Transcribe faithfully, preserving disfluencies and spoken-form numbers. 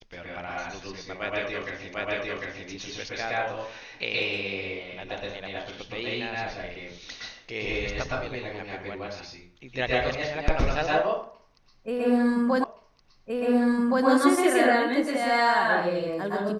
peor para salud, siempre me digo que encima me digo que el pescado, eh, la determinación de las proteínas, o sea que, que está muy bien la comida peruana, sí. ¿Y te la comida española conoces algo? Eh, pues, eh, pues no sé si realmente sea eh, algo